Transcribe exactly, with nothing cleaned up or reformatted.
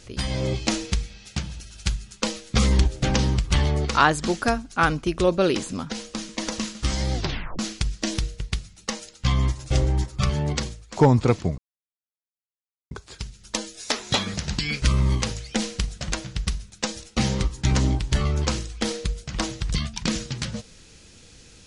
Azbuka antiglobalizma. Kontrapunkt.